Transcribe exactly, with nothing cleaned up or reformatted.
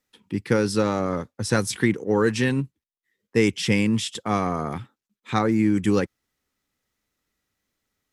because uh, Assassin's Creed Origin, they changed uh, how you do like